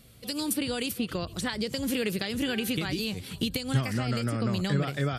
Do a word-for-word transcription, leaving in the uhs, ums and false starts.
Yo tengo un frigorífico, o sea, yo tengo un frigorífico, hay un frigorífico allí y tengo una no, caja no, no, de leche no, con no. mi nombre. Eva, Eva,